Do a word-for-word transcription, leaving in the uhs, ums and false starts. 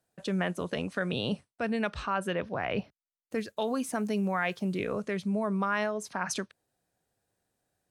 such a mental thing for me, but in a positive way. There's always something more I can do. There's more miles, faster.